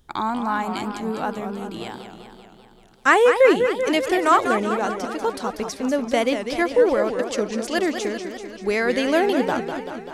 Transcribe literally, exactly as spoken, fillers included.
online and through other media. I agree, and if they're not learning about difficult topics from the vetted, careful world of children's literature, where are they learning about them?